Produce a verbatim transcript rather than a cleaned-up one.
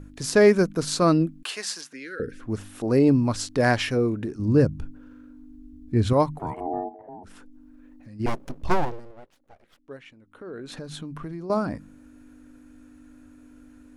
to say that the sun kisses the earth with flame-mustachioed lip is awkward, and yet the poem in which that expression occurs has some pretty lines.